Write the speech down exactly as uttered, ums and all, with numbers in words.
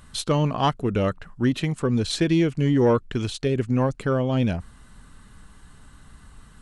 stone aqueduct reaching from the city of New York to the state of North Carolina.